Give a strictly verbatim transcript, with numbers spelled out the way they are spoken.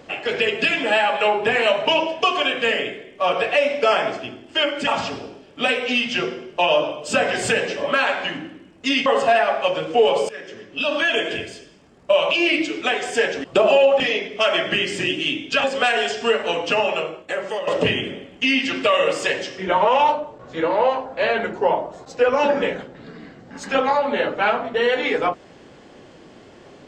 Because they didn't have no damn book. Book of the Dead, uh, the eighth dynasty, fifth Joshua, late Egypt, uh, second century, Matthew, first half of the fourth century, Leviticus, uh, Egypt, late century, the old one hundred B C E, John's manuscript of Jonah and First Peter, Egypt, third century. See the arm, see the arm, and the cross, still on there, still on there, family. There it is.